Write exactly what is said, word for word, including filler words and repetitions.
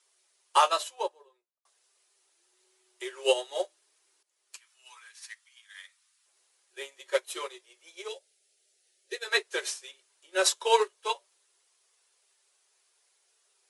ha la sua volontà e l'uomo che vuole seguire le indicazioni di Dio deve mettersi in ascolto